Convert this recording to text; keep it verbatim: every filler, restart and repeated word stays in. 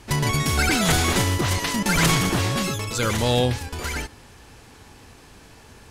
Is there a mole?